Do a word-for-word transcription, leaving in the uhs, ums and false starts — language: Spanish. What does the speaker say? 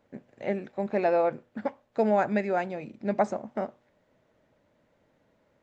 el congelador como medio año y no pasó.